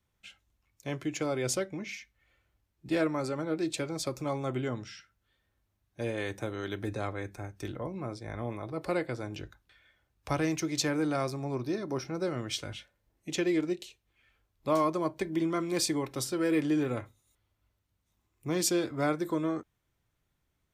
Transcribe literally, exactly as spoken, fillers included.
M P üç'ler yasakmış. Diğer malzemeler de içeriden satın alınabiliyormuş. Eee tabii öyle bedavaya tatil olmaz yani. Onlar da para kazanacak. Para en çok içeride lazım olur diye boşuna dememişler. İçeri girdik. Daha adım attık, bilmem ne sigortası, ver elli lira. Neyse verdik onu.